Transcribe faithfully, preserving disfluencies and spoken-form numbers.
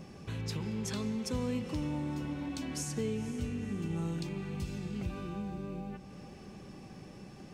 重沉在歌聲裏。